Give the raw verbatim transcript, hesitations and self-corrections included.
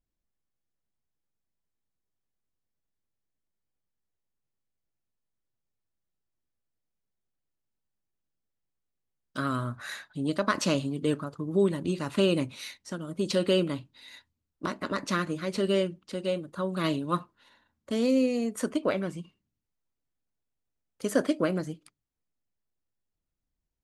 Ờ, hình như các bạn trẻ hình như đều có thú vui là đi cà phê này, sau đó thì chơi game này. Bạn các bạn trai thì hay chơi game, chơi game mà thâu ngày đúng không? Thế sở thích của em là gì? Thế sở thích của em là gì?